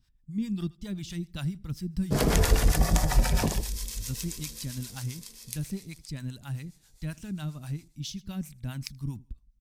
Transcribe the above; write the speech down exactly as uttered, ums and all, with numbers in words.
मी नृत्याविषयी काही प्रसिद्ध जसे एक चॅनल आहे जसे एक चॅनल आहे त्याचं नाव आहे इशिकाज डान्स ग्रुप.